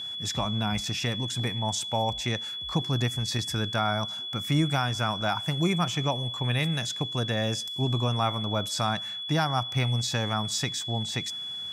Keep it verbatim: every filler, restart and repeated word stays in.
It's got a nicer shape, looks a bit more sportier, a couple of differences to the dial. But for you guys out there, I think we've actually got one coming in next couple of days. We'll be going live on the website. The R R P, I'm going to say around six one six.